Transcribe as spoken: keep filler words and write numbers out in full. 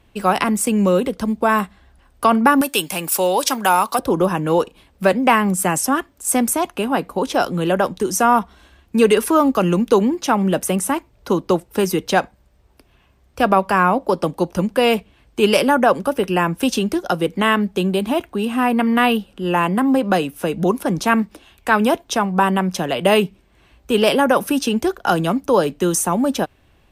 gói an sinh mới được thông qua, còn ba mươi tỉnh, thành phố, trong đó có thủ đô Hà Nội, vẫn đang rà soát, xem xét kế hoạch hỗ trợ người lao động tự do. Nhiều địa phương còn lúng túng trong lập danh sách, thủ tục phê duyệt chậm. Theo báo cáo của Tổng cục Thống kê, tỷ lệ lao động có việc làm phi chính thức ở Việt Nam tính đến hết quý hai năm nay là năm mươi bảy phẩy bốn phần trăm, cao nhất trong ba năm trở lại đây. Tỷ lệ lao động phi chính thức ở nhóm tuổi từ sáu mươi trở